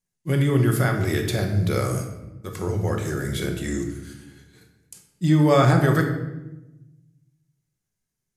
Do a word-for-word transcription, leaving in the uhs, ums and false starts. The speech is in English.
When you and your family attend uh, the parole board hearings and you, you uh, have your vic-